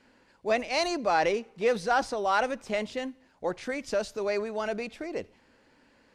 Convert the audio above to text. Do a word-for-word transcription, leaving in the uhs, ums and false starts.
when anybody gives us a lot of attention or treats us the way we want to be treated.